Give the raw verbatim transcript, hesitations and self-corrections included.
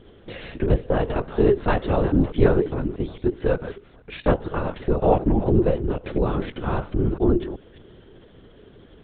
Du bist seit April zweitausendvierundzwanzig Bezirksstadtrat für Ordnung, Umwelt, Natur, Straßen und